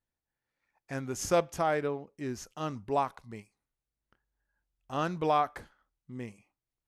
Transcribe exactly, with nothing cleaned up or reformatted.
And the subtitle is Unblock Me. Unblock Me.